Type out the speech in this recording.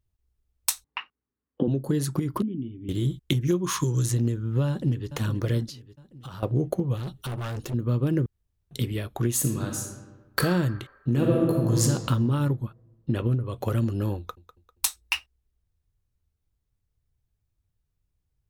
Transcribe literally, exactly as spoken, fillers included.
Omu kwezi kwa ikumi n'ebiri eby'obushubuzi nibiba nibitambura gye ahabw'okuba abantu nibaba ebya Krismasi kandi n'abakuguza amarwa nabo nibakora munonga.